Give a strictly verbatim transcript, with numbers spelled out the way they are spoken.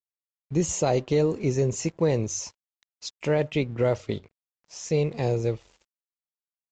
This cycle is in sequence stratigraphy, seen as a